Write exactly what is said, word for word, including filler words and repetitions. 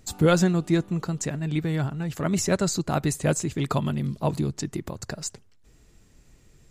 börsennotierten Konzernen. Liebe Johanna, ich freue mich sehr, dass du da bist. Herzlich willkommen im Audio-C T Podcast.